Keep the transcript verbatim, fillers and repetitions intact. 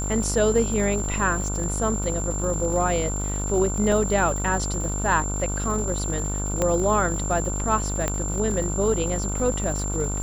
And so the hearing passed in something of a verbal riot, but with no doubt as to the fact that congressmen were alarmed by the prospect of women voting as a protest group.